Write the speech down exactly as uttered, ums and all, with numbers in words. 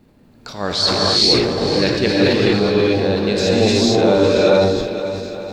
Car seat для тех, кто не смогут